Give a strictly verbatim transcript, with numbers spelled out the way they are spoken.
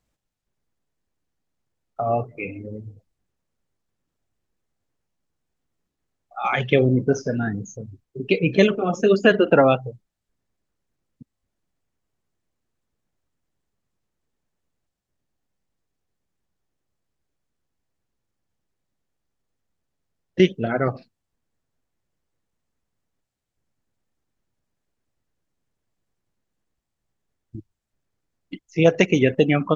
Ok. Ay, qué bonito suena eso. ¿Y qué, y qué es lo que más te gusta de tu trabajo? Sí, claro. Fíjate que yo tenía un